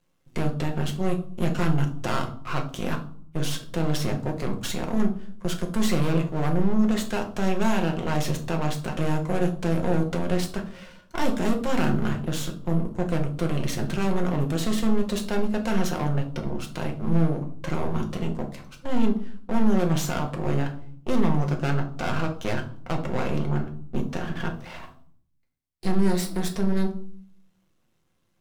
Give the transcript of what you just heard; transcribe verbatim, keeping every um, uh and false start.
teottajan kanssa voi ja kannattaa hakea, jos tällaisia kokemuksia on, koska kyse ei ole huonommuudesta tai vääränlaisesta tavasta reagoida tai outoudesta. Aika ei paranna, jos on kokenut todellisen trauman, olipa se synnytys tai mikä tahansa onnettomuus tai muu traumaattinen kokemus. Näihin on olemassa apua ja ilman muuta kannattaa hakea apua ilman mitään häpeää. Ja myös jos tämmöinen